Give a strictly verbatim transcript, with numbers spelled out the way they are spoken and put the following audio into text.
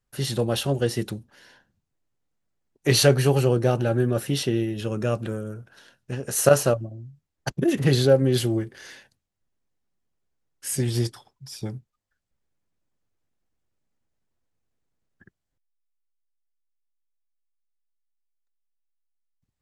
Affiche dans ma chambre et c'est tout. Et chaque jour, je regarde la même affiche et je regarde le... Ça, ça m'a... J'ai jamais joué. C'est j'ai trop de seum.